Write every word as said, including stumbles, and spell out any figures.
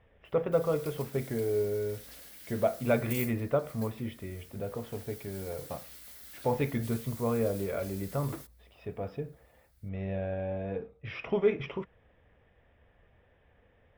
tout à fait d'accord avec toi sur le fait que, que bah, il a grillé les étapes. Moi aussi, j'étais, j'étais d'accord sur le fait que, enfin, je pensais que Dustin Poirier allait, allait l'éteindre, ce qui s'est passé. Mais euh, je trouvais, je trouve